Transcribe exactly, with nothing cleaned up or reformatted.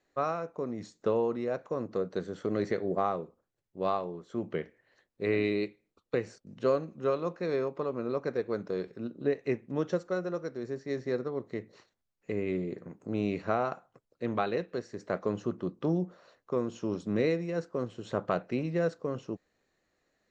Ah, con historia, con todo. Entonces uno dice, wow, wow, súper. Eh, pues yo, yo lo que veo, por lo menos lo que te cuento, eh, le- eh, muchas cosas de lo que tú dices sí es cierto porque eh, mi hija en ballet pues está con su tutú, con sus medias, con sus zapatillas, con su